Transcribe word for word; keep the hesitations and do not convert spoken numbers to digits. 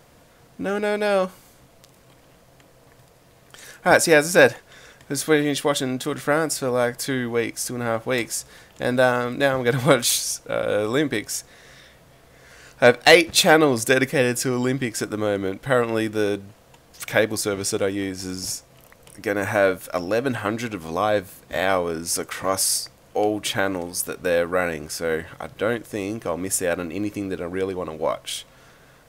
No, no, no. Alright, so yeah, as I said, I just finished watching Tour de France for like two weeks, two and a half weeks, and um, now I'm going to watch uh, Olympics. I have eight channels dedicated to Olympics at the moment. Apparently the cable service that I use is going to have eleven hundred of live hours across all channels that they're running, so I don't think I'll miss out on anything that I really want to watch.